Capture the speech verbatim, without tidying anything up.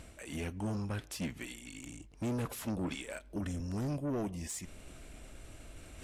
ya Gomba T V ninakufungulia ulimwengu wa ujasiri.